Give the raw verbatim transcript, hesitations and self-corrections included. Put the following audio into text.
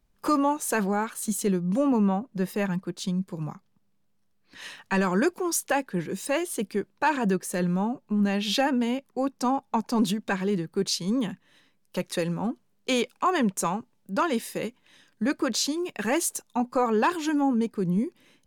Comment savoir si c'est le bon moment de faire un coaching pour moi ? Alors, le constat que je fais, c'est que paradoxalement, on n'a jamais autant entendu parler de coaching qu'actuellement. Et en même temps, dans les faits, le coaching reste encore largement méconnu